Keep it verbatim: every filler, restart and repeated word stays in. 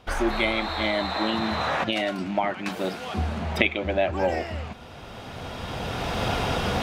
the game and bring in Martin to take over that role.